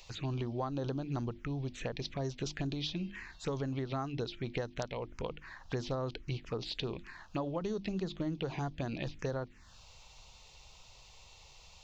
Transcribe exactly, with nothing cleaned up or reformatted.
there's only one element, number two, which satisfies this condition. So when we run this, we get that output, result equals two. Now what do you think is going to happen if there are